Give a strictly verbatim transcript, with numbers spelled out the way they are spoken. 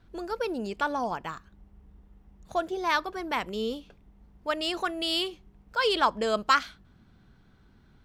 มึงก็เป็นอย่างนี้ตลอดอะคนที่แล้วก็เป็นแบบนี้วันนี้คนนี้ก็อีหลอบเดิมปะ